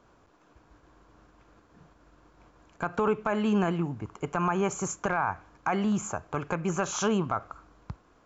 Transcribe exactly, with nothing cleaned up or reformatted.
который полина любит это моя сестра алиса только без ошибок